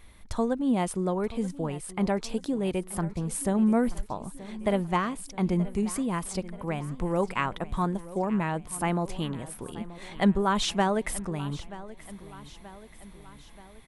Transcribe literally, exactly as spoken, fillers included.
Ptolemaeus lowered his voice and articulated something so mirthful that a vast and enthusiastic grin broke out upon the four mouths simultaneously, and Blachevelle exclaimed,